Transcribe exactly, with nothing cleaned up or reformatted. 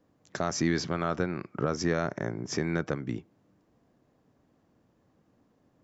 Kasi Viswanathan, Razia, and Sinnathambi.